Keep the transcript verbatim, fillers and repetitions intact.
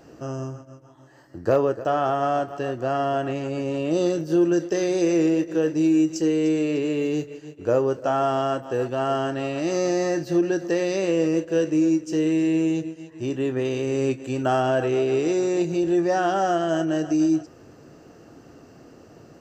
गवतात गाणे झुलते कधीचे, गवतात गाणे झुलते कधीचे, हिरवे किनारे हिरव्या नदीचे।